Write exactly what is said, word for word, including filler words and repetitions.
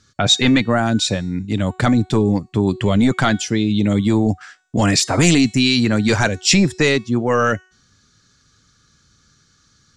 as immigrants and, you know, coming to, to, to a new country, you know, you wanted stability, you know, you had achieved it, you were